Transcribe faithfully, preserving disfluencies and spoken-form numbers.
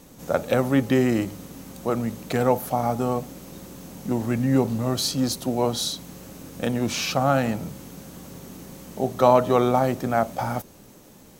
that every day when we get up, Father, you renew your mercies to us and you shine, oh God, your light in our path.